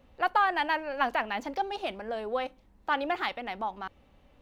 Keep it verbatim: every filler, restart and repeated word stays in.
แล้วตอนนั้นหลังจากนั้นฉันก็ไม่เห็นมันเลยเว้ยตอนนี้มันหายไปไหนบอกมา